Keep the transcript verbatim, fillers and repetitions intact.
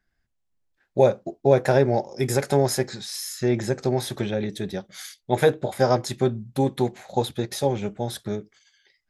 Ouais, ouais, carrément. Exactement, c'est que- c'est exactement ce que j'allais te dire. En fait, pour faire un petit peu d'auto-prospection, je pense que